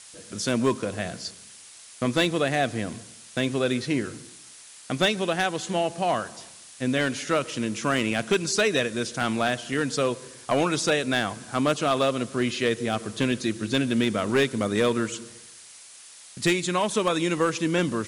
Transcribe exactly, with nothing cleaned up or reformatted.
that the Sam Wilcutt has. So I'm thankful to have him. Thankful that he's here. I'm thankful to have a small part in their instruction and training. I couldn't say that at this time last year, and so I wanted to say it now. How much I love and appreciate the opportunity presented to me by Rick and by the elders to teach, and also by the university members